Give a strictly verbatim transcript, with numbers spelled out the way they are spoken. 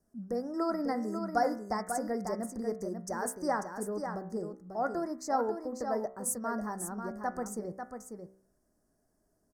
ಬೆಂಗಳೂರಿನಲ್ಲಿ ಬೈಕ್ ಟ್ಯಾಕ್ಸಿಗಳ ಜನಪ್ರಿಯತೆ ಜಾಸ್ತಿ ಆಗ್ತಿರೋದ್ರ ಬಗ್ಗೆ ಆಟೋ ರಿಕ್ಷಾ ಒಕ್ಕೂಟಗಳ ಅಸಮಾಧಾನ ವ್ಯಕ್ತಪಡಿಸಿವೆ.